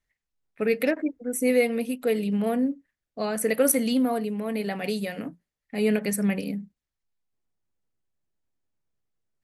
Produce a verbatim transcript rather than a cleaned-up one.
Porque creo que inclusive en México el limón, o se le conoce lima o limón, el amarillo, ¿no? Hay uno que es amarillo.